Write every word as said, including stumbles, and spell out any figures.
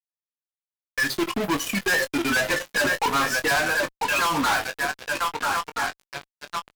Elle se trouve au sud-est de la capitale provinciale, Chiang Mai.